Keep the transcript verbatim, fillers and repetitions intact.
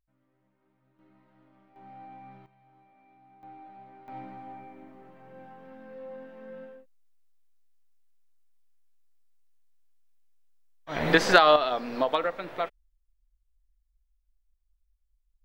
This is our um, mobile reference platform.